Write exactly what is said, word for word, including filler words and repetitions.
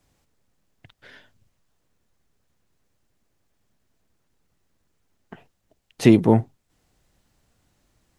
Sí, pues.